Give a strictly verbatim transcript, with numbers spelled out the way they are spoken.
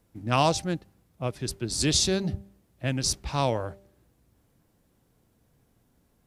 Acknowledgement of his position and his power